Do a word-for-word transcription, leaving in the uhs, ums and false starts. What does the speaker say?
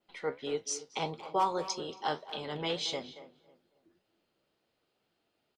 attributes and quality of animation.